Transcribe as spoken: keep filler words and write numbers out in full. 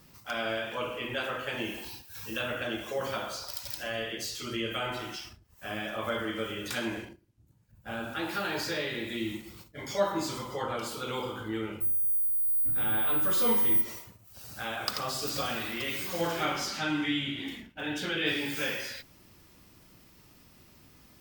uh, but in Letterkenny, in Letterkenny Courthouse, uh, it's to the advantage uh, of everybody attending. Um, and can I say the importance of a courthouse for the local community? Uh, and for some people uh, across society, a courthouse can be an intimidating place.